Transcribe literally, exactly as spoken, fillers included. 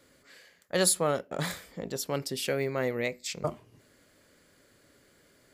I just want I just want to show you my reaction. Oh.